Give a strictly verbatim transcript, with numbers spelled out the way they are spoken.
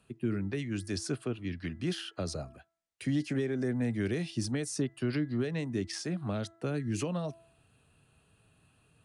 sektöründe yüzde sıfır virgül bir azaldı. TÜİK verilerine göre hizmet sektörü güven endeksi Mart'ta yüz on altı